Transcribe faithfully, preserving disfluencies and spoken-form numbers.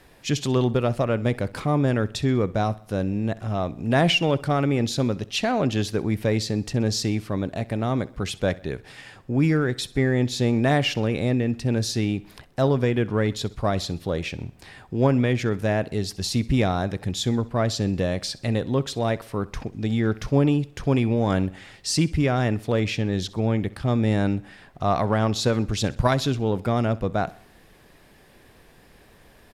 just a little bit. I thought I'd make a comment or two about the uh, national economy and some of the challenges that we face in Tennessee from an economic perspective. We are experiencing nationally and in Tennessee elevated rates of price inflation. One measure of that is the C P I, the Consumer Price Index, and it looks like for tw- the year twenty twenty-one, C P I inflation is going to come in uh, around seven percent. Prices will have gone up about